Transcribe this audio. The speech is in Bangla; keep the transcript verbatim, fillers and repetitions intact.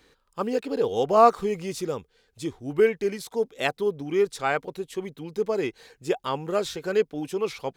আমি একেবারে অবাক হয়ে গিয়েছিলাম যে হুবেল টেলিস্কোপ এত দূরের ছায়াপথের ছবি তুলতে পারে যে আমরা সেখানে পৌঁছানোর স্বপ্নও ভাবতে পারিনি!